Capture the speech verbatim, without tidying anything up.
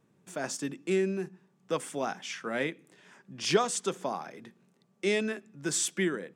manifested in the flesh, right? Justified in the Spirit.